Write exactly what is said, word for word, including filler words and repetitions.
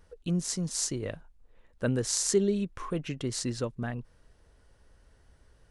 insincere than the silly prejudices of mankind.